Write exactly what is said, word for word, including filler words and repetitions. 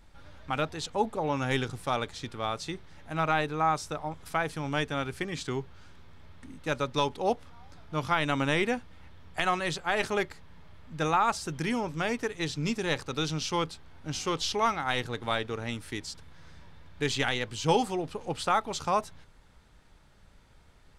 Maar dat is ook al een hele gevaarlijke situatie. En dan rij je de laatste vijftienhonderd meter naar de finish toe. Ja, dat loopt op. Dan ga je naar beneden. En dan is eigenlijk de laatste driehonderd meter is niet recht. Dat is een soort, een soort slang eigenlijk waar je doorheen fietst. Dus ja, je hebt zoveel ob- obstakels gehad.